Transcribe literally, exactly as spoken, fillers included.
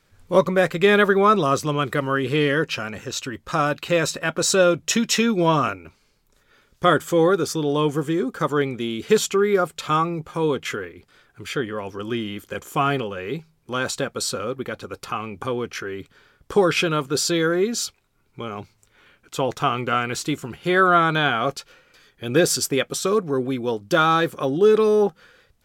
Welcome back again, everyone. Laszlo Montgomery here, China History Podcast, episode two twenty-one. Part four, this little overview covering the history of Tang poetry. I'm sure you're all relieved that finally, last episode, we got to the Tang poetry portion of the series. Well, it's all Tang Dynasty from here on out. And this is the episode where we will dive a little